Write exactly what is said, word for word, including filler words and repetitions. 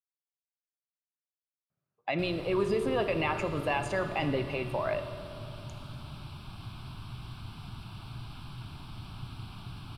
I mean, it was basically like a natural disaster, and they paid for it.